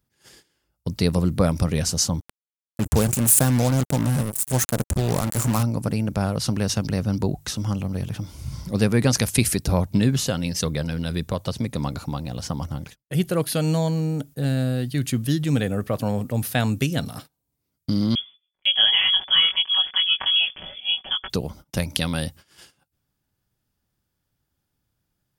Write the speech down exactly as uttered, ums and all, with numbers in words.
Och det var väl början på en resa som på egentligen fem år höll på med, forskade på engagemang och vad det innebär, och som blev, sen blev en bok som handlar om det liksom. Och det var ju ganska fiffigt att ha nu sen, insåg jag nu när vi pratat så mycket om engagemang i alla sammanhang. Jag hittade också någon eh, YouTube-video med dig när du pratar om de fem bena. Mm. Då tänker jag mig